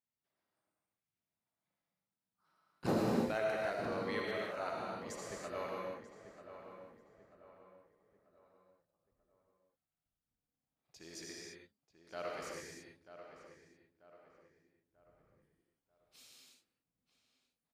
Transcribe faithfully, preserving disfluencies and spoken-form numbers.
Tal que tal, todo bien por acá, este calor. Sí, sí, sí, claro que sí, claro que sí, claro que sí, claro que sí.